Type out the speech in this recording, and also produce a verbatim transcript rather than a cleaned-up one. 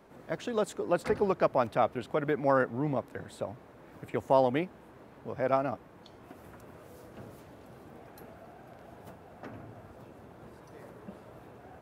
Actually, let's go, let's take a look up on top. There's quite a bit more room up there. So if you'll follow me, we'll head on up.